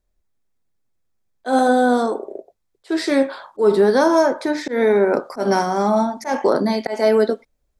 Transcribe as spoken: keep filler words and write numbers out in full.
呃，就是我觉得就是可能在国内大家因为都